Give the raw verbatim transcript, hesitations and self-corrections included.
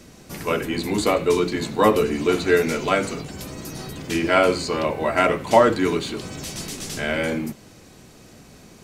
but he's Musa Ability's brother. He lives here in Atlanta. He has uh, or had a car dealership, and